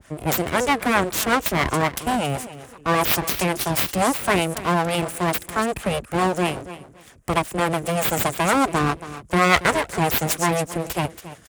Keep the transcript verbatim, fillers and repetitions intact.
is an underground shelter or cave, or a substantial steel-framed or reinforced concrete building. But if none of these is available, there are other places where you can pick.